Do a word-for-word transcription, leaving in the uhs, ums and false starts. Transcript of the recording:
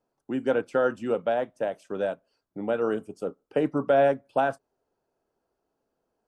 we've got to charge you a bag tax for that, no matter if it's a paper bag, plastic